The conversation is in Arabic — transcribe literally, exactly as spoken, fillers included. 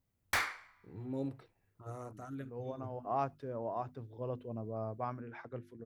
ممكن هتعلم اللي هو انا منه. وقعت وقعت في غلط وانا ب- بعمل الحاجة الفلانية،